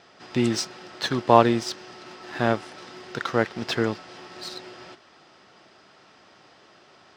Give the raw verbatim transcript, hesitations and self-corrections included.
these two bodies have the correct materials.